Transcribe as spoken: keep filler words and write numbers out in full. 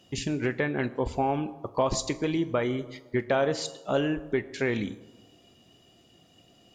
written and performed acoustically by guitarist Al Pitrelli.